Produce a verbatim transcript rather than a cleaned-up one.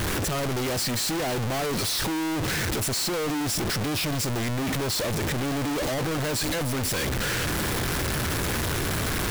time in the S E C. I admire the school, the facilities, the traditions, and the uniqueness of the community. Auburn has everything